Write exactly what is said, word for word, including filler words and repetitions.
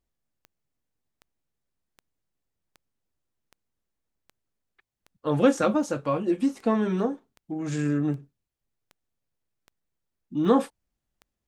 En vrai, ça va, ça part vite quand même, non? Ou je... Non,